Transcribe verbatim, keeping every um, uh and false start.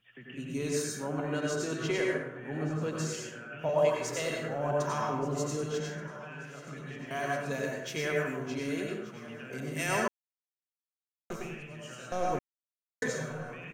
He gives Roman another steel chair. Roman puts Paul Heyman's head on top of one steel chair. He grabs that chair from Jay and now